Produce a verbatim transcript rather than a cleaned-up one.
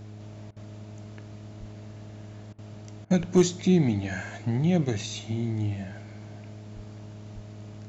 Отпусти меня, небо синее.